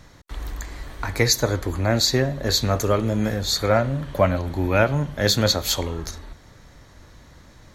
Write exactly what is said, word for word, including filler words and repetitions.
Aquesta repugnància és naturalment més gran quan el govern és més absolut.